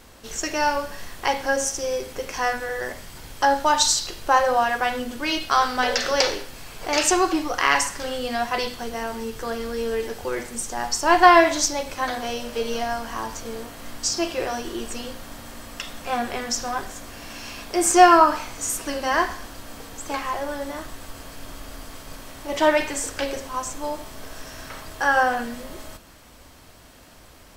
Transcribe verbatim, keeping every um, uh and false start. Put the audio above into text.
Weeks ago, I posted the cover of Washed by the Water by Need to Breathe on my ukulele. And several people asked me, you know, how do you play that on the ukulele, or the chords and stuff. So I thought I would just make kind of a video how to just make it really easy um, in response. And so, this is Luna. Say hi to Luna. I'm going to try to make this as quick as possible. Um...